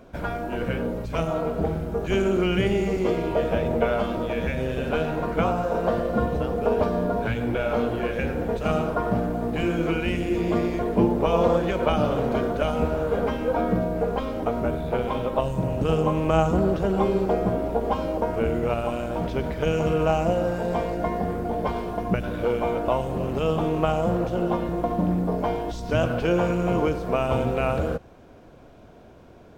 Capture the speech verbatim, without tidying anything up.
Your head top, Julie, hang down your head and cry. Somebody hang down your head top, Julie, for you're bound to die. I met her on the mountain where I took her life. Met her on the mountain, stabbed her with my knife.